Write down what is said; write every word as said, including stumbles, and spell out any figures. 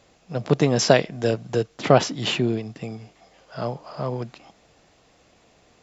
Now, putting aside the the trust issue in thing, how how would